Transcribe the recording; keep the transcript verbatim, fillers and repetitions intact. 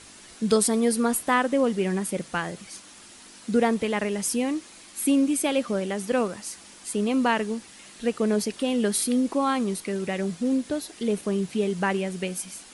Dos años más tarde volvieron a ser padres. Durante la relación, Cindy se alejó de las drogas. Sin embargo, reconoce que en los cinco años que duraron juntos le fue infiel varias veces.